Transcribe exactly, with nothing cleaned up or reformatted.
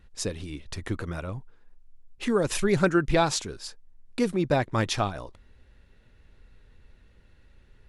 said he to Cucumetto. "Here are three hundred piastres. Give me back my child."